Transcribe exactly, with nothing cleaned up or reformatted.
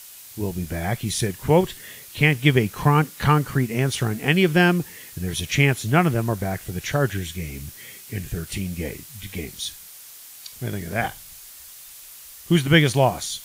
will be back. He said, quote, can't give a con- concrete answer on any of them, and there's a chance none of them are back for the Chargers game in thirteen ga- games. What do you think of that? Who's the biggest loss?